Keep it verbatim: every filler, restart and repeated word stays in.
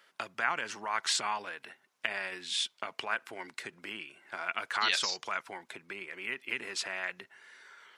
about as rock solid as a platform could be, uh, a console yes. platform could be. I mean, it, it has had